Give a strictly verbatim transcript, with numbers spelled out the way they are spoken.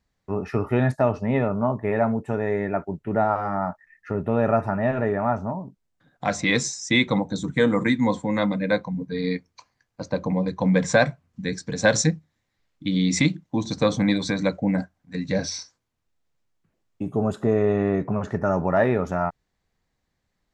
surgió en Estados Unidos, ¿no? Que era mucho de la cultura, sobre todo de raza negra y demás, ¿no? Así es, sí, como que surgieron los ritmos, fue una manera como de, hasta como de conversar, de expresarse. Y sí, justo Estados Unidos es la cuna del jazz. ¿Y cómo es que, cómo es que te ha dado por ahí? O sea,